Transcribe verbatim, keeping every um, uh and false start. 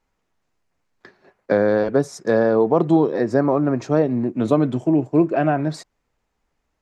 آه بس آه وبرضو زي ما قلنا من شويه ان نظام الدخول والخروج انا عن نفسي